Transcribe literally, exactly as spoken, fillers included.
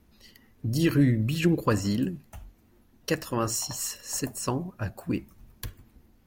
dix rue Bijon Croisil, quatre-vingt-six, sept cents à Coué